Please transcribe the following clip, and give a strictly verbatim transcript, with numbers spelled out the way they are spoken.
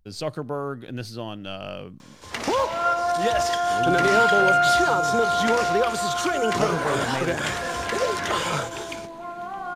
Zuckerberg, and this is on. Uh... Yes, and then the elbow of chance nudged you onto the officer's training program.